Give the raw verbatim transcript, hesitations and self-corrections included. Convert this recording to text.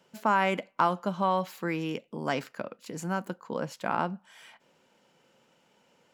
certified alcohol-free life coach. Isn't that the coolest job?